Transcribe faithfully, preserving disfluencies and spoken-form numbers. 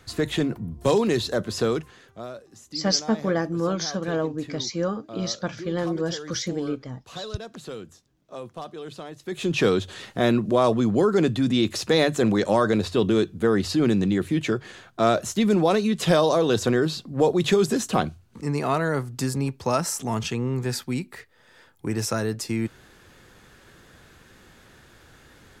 S'ha especulat molt sobre la ubicació i es perfilen dues possibilitats. Of popular science fiction shows. And while we were going to do The Expanse, and we are going to still do it very soon in the near future, uh, Stephen, why don't you tell our listeners what we chose this time? In the honor of Disney Plus launching this week, we decided to